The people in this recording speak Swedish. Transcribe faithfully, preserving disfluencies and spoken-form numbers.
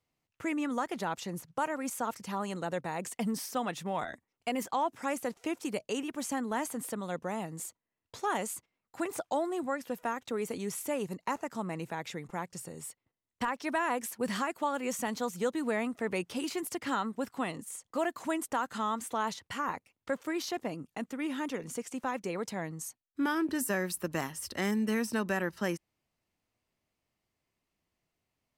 premium luggage options, buttery soft Italian leather bags, and so much more. And is all priced at fifty to eighty percent less than similar brands. Plus, Quince only works with factories that use safe and ethical manufacturing practices. Pack your bags with high-quality essentials you'll be wearing for vacations to come with Quince. Go to quince.com slash pack for free shipping and three sixty-five day returns. Mom deserves the best, and there's no better place.